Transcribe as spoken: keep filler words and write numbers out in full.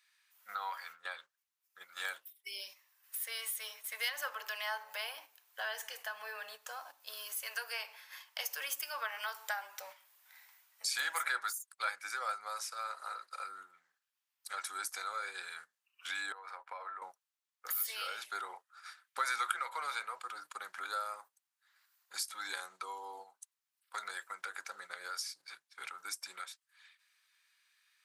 No, genial, genial. Sí, sí, sí. Si tienes oportunidad, ve. La verdad es que está muy bonito y siento que es turístico, pero no tanto. Sí, porque pues la gente se va más a, a, al, al sudeste, ¿no? De Río, Sao Paulo, las sí. ciudades, pero pues es lo que uno conoce, ¿no? Pero por ejemplo ya estudiando, pues me di cuenta que también había ciertos destinos.